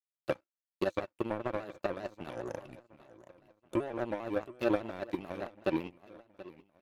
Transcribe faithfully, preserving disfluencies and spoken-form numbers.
ja sattumanvaraista läsnäoloani. Tuolla maa- ja elämäätin ajattelin,